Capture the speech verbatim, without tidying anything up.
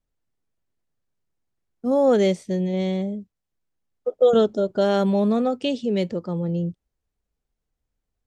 そうですね。トトロとか、もののけ姫とかも人気。